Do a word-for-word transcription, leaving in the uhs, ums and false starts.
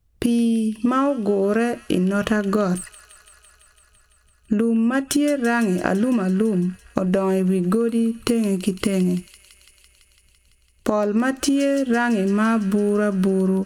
Pii ma ogure i nota got lum ma tye rangi alum alum odongo i wi godi tenge ki tenge pol ma tye rangi ma buru aburu